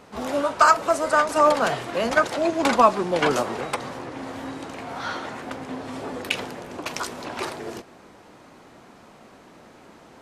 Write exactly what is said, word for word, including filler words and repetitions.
누구는 땅 파서 장사하네. 맨날 고구로 밥을 먹으려고 그래.